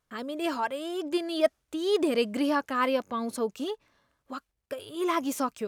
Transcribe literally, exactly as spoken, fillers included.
हामीले हरेक दिन यति धेरै गृहकार्य पाउँछौँ कि वाक्कै लागिसक्यो।